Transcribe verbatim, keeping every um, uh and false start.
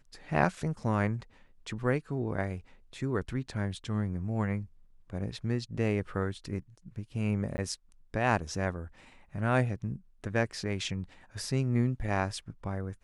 half inclined to break away two or three times during the morning, but as midday approached, it became as bad as ever, and I had the vexation of seeing noon pass by with